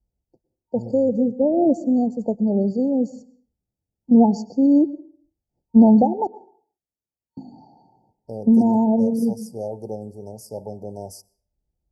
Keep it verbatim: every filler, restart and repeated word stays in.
Porque viver sem essas tecnologias, eu acho que não dá mais. É, teria um impacto Mas social grande, né? Se abandonasse.